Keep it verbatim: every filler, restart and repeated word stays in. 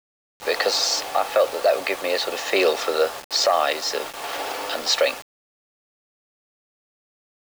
because I felt that that would give me a sort of feel for the size of, and the strength